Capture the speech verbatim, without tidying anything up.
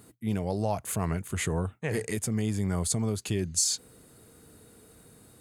you know, a lot from it for sure. Yeah. It's amazing though. Some of those kids,